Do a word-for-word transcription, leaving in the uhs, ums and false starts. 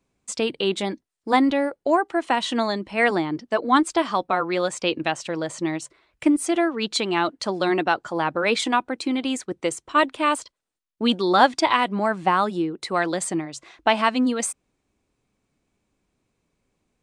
estate agent, lender, or professional in Pearland that wants to help our real estate investor listeners, consider reaching out to learn about collaboration opportunities with this podcast. We'd love to add more value to our listeners by having you